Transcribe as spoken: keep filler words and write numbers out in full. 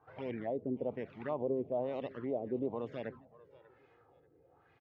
और न्याय तंत्र पे पूरा भरोसा है और अभी आगे भी भरोसा रखें।